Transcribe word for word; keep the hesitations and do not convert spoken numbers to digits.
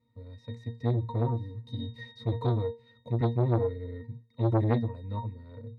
euh, s'accepter encore ou qui sont encore euh, complètement euh, englués dans la norme. euh,